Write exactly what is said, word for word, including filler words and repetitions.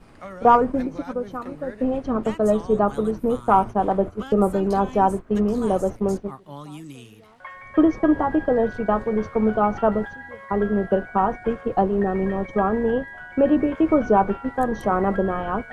रावलपिंडी से खबर शामिल करते हैं, जहां पर कलर सीधा पुलिस ने सात साल बच्ची से मुबैना ज्यादती में मुलव्वस मुलजिम। पुलिस के मुताबिक कलर सीधा पुलिस को मुतासरा बच्ची की हाल ही में दरख्वास्त दी कि अली नामी नौजवान ने मेरी बेटी को ज्यादती का निशाना बनाया।